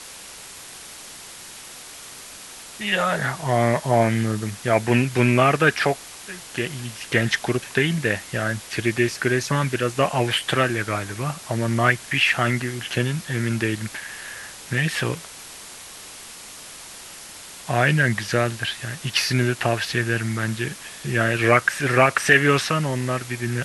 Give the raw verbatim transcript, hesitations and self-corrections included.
Yani a- anladım. Ya bun, bunlar da çok ge- genç grup değil de yani üç Days Grace falan biraz daha Avustralya galiba ama Nightwish hangi ülkenin emin değilim. Neyse o- aynen güzeldir. Yani ikisini de tavsiye ederim bence. Yani rock, rock seviyorsan onlar birini